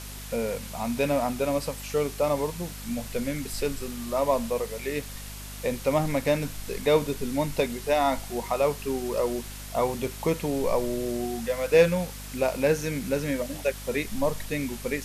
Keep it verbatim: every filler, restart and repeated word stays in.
آه، عندنا عندنا مثلا في الشغل بتاعنا برضو مهتمين بالسيلز لأبعد درجة. ليه؟ انت مهما كانت جودة المنتج بتاعك وحلاوته او او دقته او جمدانه، لا، لازم لازم يبقى عندك فريق ماركتينج وفريق